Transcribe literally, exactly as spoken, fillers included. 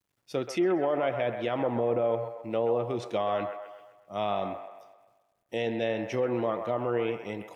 So tier one, I had Yamamoto, Nola, who's gone, um, and then Jordan Montgomery and